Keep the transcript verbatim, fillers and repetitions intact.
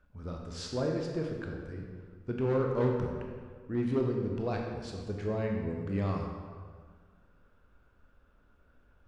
Without the slightest difficulty, the door opened, revealing the blackness of the drawing room beyond.